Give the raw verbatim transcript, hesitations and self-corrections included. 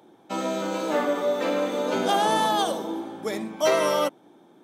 Oh, when all